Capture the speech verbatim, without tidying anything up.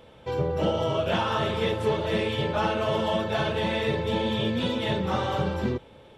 با رأی تو ای برادر دینی من